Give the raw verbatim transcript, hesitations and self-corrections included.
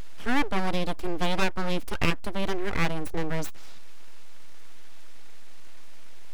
Her ability to convey that belief, to activate in her audience members,